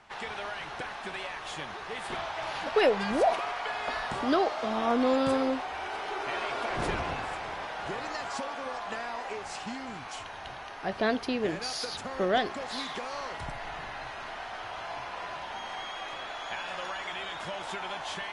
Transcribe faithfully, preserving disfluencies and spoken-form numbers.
Get to the ring, back to the action. He's going. Wait, what? No. Oh, no. And he fights it off. Getting that shoulder up now is huge. I can't even sprint. Out of the ring and even closer to the chain.